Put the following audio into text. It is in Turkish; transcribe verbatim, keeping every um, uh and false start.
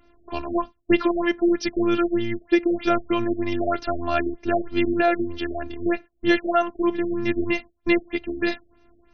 Reklam politikaları ve regülasyon nedeniyle artan maliyetler verilerde incelendiğinde yaşanan problemin nedeni net şekilde